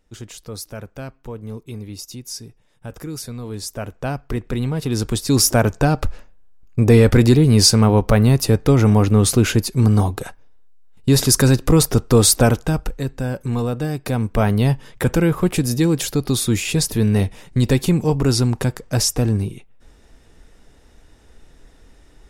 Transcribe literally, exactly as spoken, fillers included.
Слышать, что стартап поднял инвестиции, открылся новый стартап, предприниматель запустил стартап, да и определений самого понятия тоже можно услышать много. Если сказать просто, то стартап – это молодая компания, которая хочет сделать что-то существенное не таким образом, как остальные.